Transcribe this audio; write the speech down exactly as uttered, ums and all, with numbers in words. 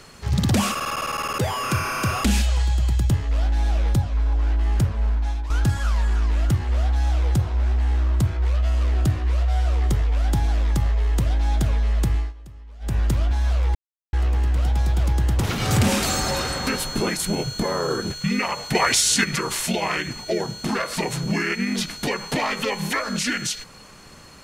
Will burn, not by cinder flying or breath of wind, but by the vengeance